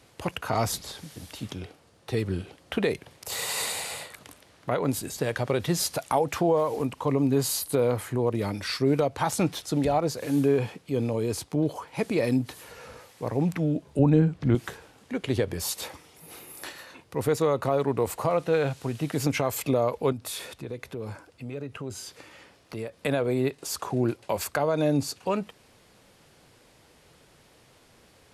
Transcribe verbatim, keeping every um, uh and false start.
Podcast mit dem Titel Table Today. Bei uns ist der Kabarettist, Autor und Kolumnist äh, Florian Schröder. Passend zum Jahresende Ihr neues Buch Happy End, warum du ohne Glück glücklicher bist. Professor Karl Rudolf Korte, Politikwissenschaftler und Direktor Emeritus der N R W School of Governance und